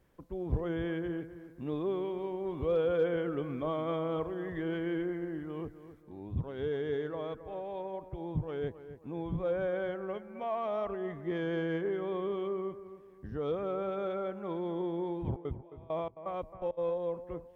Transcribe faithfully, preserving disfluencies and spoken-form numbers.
Ouvrez nouvelle mariée, ouvrez la porte, ouvrez nouvelle mariée. Je n'ouvre pas la porte